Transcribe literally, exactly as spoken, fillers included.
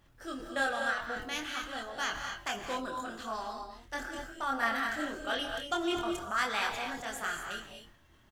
คือเดินลงมาปุ๊บแม่ทักเลยว่าแบบแต่งตัวเหมือนคนท้องแต่คือตอนนั้นนะคะคือหนูก็รีบต้องรีบออกจากบ้านแล้วเพราะมันจะสาย